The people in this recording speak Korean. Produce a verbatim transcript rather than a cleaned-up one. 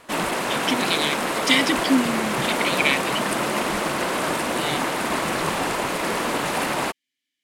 앞쪽에다가 재즈풍 팝이라고 그래야 되나?